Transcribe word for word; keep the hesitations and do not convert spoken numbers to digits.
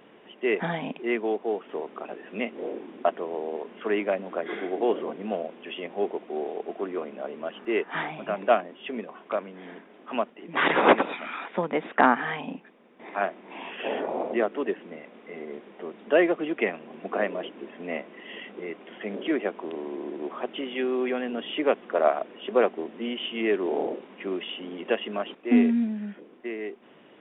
して、はい、英語放送からですね、あとそれ以外の外国語放送にも受信報告を送るようになりまして、はい、だんだん趣味の深みにはまっています。なるほど、そうですか。はい、はい、であとですね、えー、っと大学受験を迎えましてですね、えー、っとせんきゅうひゃくはちじゅうよねんのしがつからしばらく ビーシーエル を休止いたしまして、うん、で